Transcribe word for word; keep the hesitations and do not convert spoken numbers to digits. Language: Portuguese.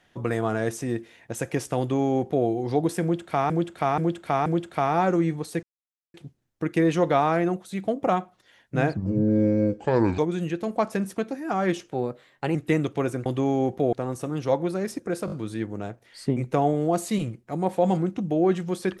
problema, né? Esse, essa questão do, pô, o jogo ser muito caro, muito caro, muito caro, muito caro e você por querer jogar e não conseguir comprar, né? O, cara, Os jogos hoje em dia estão quatrocentos e cinquenta reais, tipo, a Nintendo, por exemplo, quando, pô, tá lançando jogos a esse preço abusivo, né? Sim. Então, assim, é uma forma muito boa de você